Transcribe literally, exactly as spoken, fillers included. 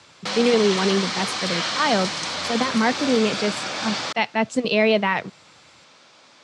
genuinely wanting the best for their child. So that marketing, it just, oh, that that's an area that